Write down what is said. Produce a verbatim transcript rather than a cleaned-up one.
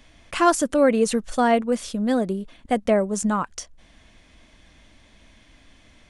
Chaos authorities replied with humility that there was not.